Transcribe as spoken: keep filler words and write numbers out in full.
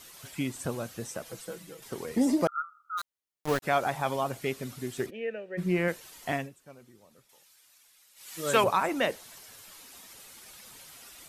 refuse to let this episode go to waste. But work out. I have a lot of faith in producer Ian over here, and it's going to be wonderful. Right. So I met